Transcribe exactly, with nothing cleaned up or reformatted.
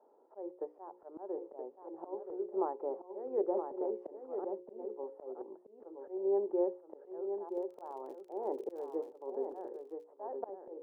Place the shop for Mother's Day in Whole Foods Market. They're your destination for unbeatable savings. From premium gifts to premium gift flowers and irresistible desserts. Start by saving